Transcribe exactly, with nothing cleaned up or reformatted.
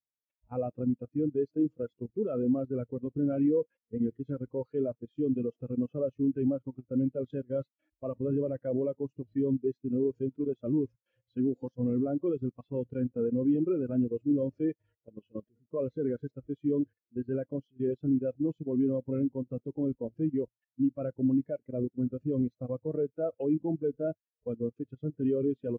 a la tramitación de esta infraestructura, además del acuerdo plenario en el que se recoge la cesión de los terrenos a la Xunta y más concretamente al Sergas para poder llevar a cabo la construcción de este nuevo centro de salud. Según José Manuel Blanco, desde el pasado treinta de noviembre del año dos mil once, cuando se notificó al Sergas esta cesión, desde la Consejería de Sanidad no se volvieron a poner en contacto con el Concello, ni para comunicar que la documentación estaba correcta o incompleta, cuando en fechas anteriores y a los